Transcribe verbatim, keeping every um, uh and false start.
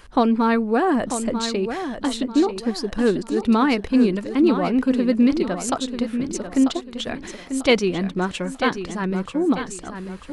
On my word, On said my she, word, I should not she. have supposed that my opinion of anyone could have admitted of such a difference of conjecture, steady and matter-of-fact as I may call myself.